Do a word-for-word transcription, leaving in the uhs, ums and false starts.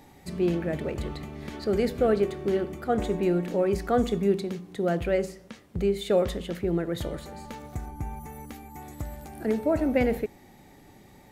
being graduated. So this project will contribute or is contributing to address this shortage of human resources. An important benefit